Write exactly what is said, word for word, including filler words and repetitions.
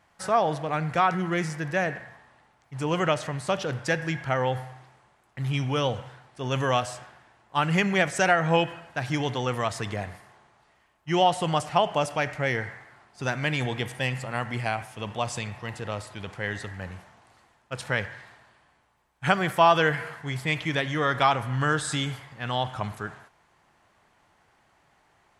ourselves, but on God who raises the dead. He delivered us from such a deadly peril, and He will deliver us. On Him we have set our hope that He will deliver us again. You also must help us by prayer, so that many will give thanks on our behalf for the blessing granted us through the prayers of many. Let's pray. Heavenly Father, we thank You that You are a God of mercy and all comfort.